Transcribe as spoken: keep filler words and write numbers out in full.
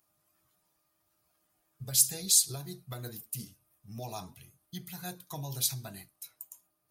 Vesteix l'hàbit benedictí, molt ampli i plegat com el de sant Benet.